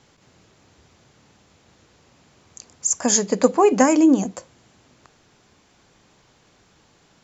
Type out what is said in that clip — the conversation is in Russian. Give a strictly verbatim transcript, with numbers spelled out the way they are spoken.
скажи ты тупой да или нет